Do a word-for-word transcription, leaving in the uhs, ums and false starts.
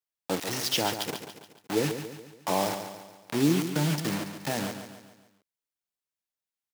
of this jacket with our Blue Fountain pen.